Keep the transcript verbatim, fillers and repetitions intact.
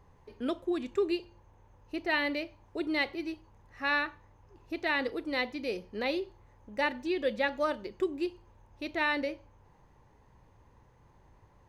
nokkuuji tugi hitaande ujunaaje ɗiɗi haa hitaande ujunaaje ɗiɗi e nayi gardiiɗo jaggorde tuggi hitaande